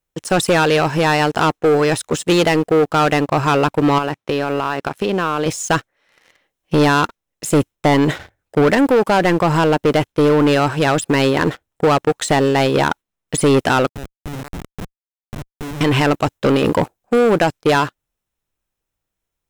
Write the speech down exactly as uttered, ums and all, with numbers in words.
sosiaaliohjaajalta apua joskus viiden kuukauden kohdalla, kun me alettiin olla aika finaalissa. Ja sitten kuuden kuukauden kohdalla pidettiin uniohjaus meidän Kuopukselle ja siitä alkoi helpottu niin kuin huudot ja